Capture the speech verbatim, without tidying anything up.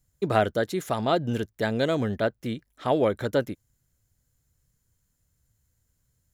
भारताची फामाद नृत्यांगना म्हणटात ती, हांव वळखतां ती.